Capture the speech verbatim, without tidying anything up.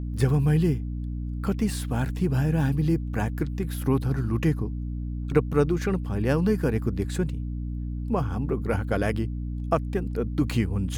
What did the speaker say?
जब मैले कति स्वार्थी भएर हामीले प्राकृतिक स्रोतहरू लुटेको र प्रदूषण फैल्याउँदै गरेको देख्छु नि, म हाम्रो ग्रहका लागि अत्यन्त दुःखी हुन्छु।